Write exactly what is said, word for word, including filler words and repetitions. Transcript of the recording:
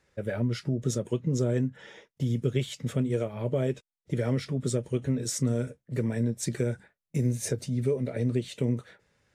der Wärmestube Saarbrücken sein, die berichten von ihrer Arbeit. Die Wärmestube Saarbrücken ist eine gemeinnützige Initiative und Einrichtung,